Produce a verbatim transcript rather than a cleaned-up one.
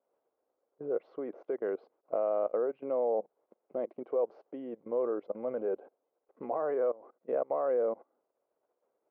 These are sweet stickers. Uh, original nineteen twelve Speed Motors Unlimited. Mario. Yeah, Mario.